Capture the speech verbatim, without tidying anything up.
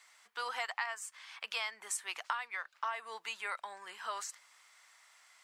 Bluehead, as again this week I'm your I will be your only host.